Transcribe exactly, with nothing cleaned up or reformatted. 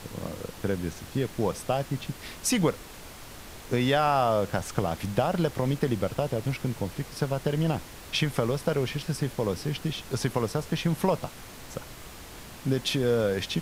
trebuie să fie cu ostatici. Sigur, îi ia ca sclavi, dar le promite libertate atunci când conflictul se va termina. Și în felul ăsta reușește să-i folosească și în flota. Deci